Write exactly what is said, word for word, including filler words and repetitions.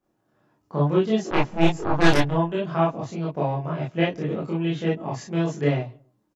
Convergence of winds over the northern half of Singapore might have led to the accumulation of smells there.